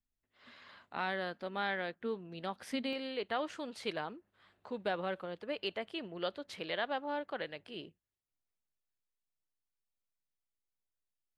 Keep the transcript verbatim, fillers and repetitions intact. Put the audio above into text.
আর আহ, তোমার একটু মিনক্সিডিল এটাও শুনছিলাম খুব ব্যবহার করে, তবে এটা কি মূলত ছেলেরা ব্যবহার করে নাকি?